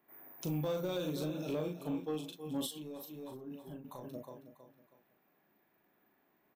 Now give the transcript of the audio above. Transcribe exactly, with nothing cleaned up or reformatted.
Tumbaga is an alloy composed mostly of gold and copper.